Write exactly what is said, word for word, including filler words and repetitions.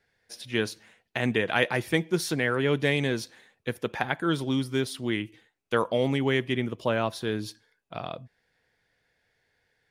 to just end it. I, I think the scenario, Dane, is if the Packers lose this week, their only way of getting to the playoffs is uh,